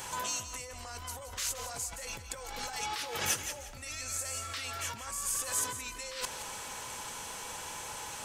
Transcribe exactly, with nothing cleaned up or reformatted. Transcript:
Ether in my throat, so I stay dope like coke. Niggas ain't think my success will be there.